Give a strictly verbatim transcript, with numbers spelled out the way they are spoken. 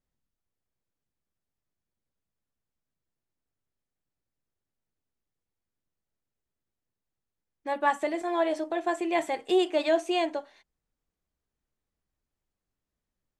No, el pastel de zanahoria es súper fácil de hacer y que yo siento,